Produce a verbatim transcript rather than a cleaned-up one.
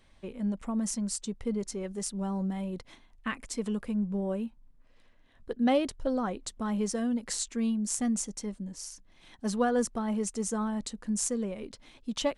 in the promising stupidity of this well-made, active-looking boy, but made polite by his own extreme sensitiveness, as well as by his desire to conciliate, he checked